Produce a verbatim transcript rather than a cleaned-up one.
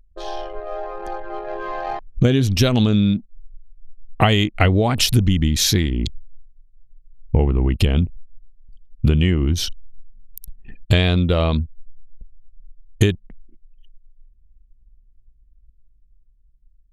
Ladies and gentlemen, I I watched the B B C over the weekend, the news, and um, it